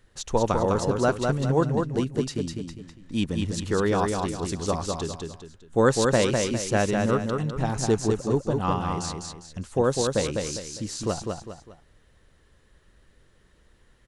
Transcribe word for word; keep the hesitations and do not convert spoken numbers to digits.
Twelve hours had left him inordinately fatigued. Even his curiosity was exhausted. For a space he sat inert and passive with open eyes, and for a space he slept.